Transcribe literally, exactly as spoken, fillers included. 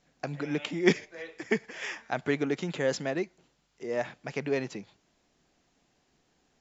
I'm good looking. I'm pretty good looking, charismatic. Yeah, I can do anything.